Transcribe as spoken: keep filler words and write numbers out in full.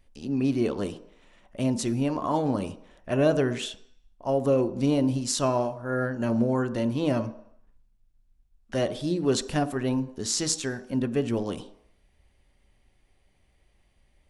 immediately, and to him only. At others, although then he saw her no more than him, that he was comforting the sister individually.